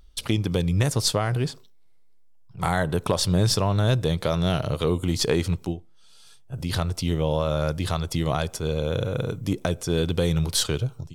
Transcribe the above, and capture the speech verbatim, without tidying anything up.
sprinter ben die net wat zwaarder is. Maar de klassementsrennen, denk aan uh, Roglic, Evenepoel. Ja, die gaan het hier wel, uh, die gaan het hier wel uit, uh, die uit uh, de benen moeten schudden. Want